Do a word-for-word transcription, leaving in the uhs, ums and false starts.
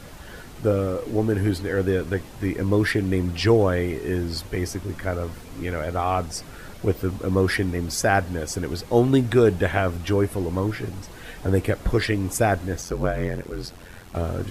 the woman who's or the, the the emotion named joy is basically kind of, you know, at odds with the emotion named sadness, and it was only good to have joyful emotions, and they kept pushing sadness away, and it was uh,